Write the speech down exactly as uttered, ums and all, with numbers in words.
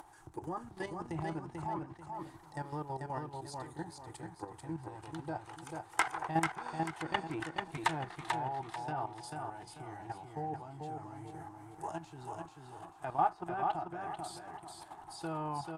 But one thing what they have in common, they have a little warranty sticker, which is broken, but opened up. And, and for empty, for empty, you kind of keep all the cells right here, and have a whole bunch of them right here. Bunches of them. Have lots of laptop batteries. So,